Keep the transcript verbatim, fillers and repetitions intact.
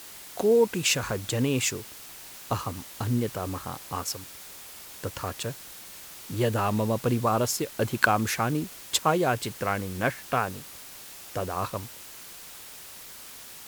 कोटिशः जनेषु अहम् अन्यतमः आसम्, तथा च यदा मम परिवारस्य अधिकांशानि छायाचित्राणि नष्टानि तदाहं